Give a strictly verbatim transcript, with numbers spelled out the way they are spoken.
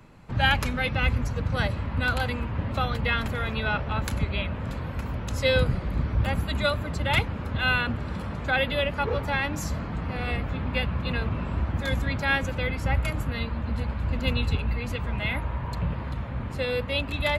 Back and right back into the play, not letting falling down, throwing you out off of your game. So that's the drill for today. Um, try to do it a couple of times. Uh, if you can get, you know, through three times at thirty seconds, and then you can continue to increase it from there. So thank you guys.